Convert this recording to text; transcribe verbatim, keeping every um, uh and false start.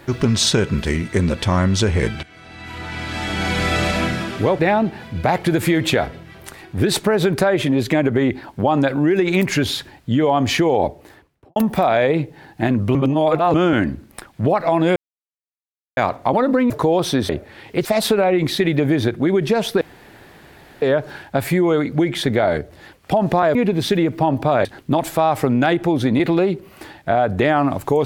Hope and certainty in the times ahead. Well, down, back to the future. This presentation is going to be one that really interests you, I'm sure. Pompeii and Blue Moon. What on earth? Out. I want to bring, of course, is it's a fascinating city to visit. We were just there a few weeks ago. Pompeii, here to the city of Pompeii, not far from Naples in Italy, uh, down, of course,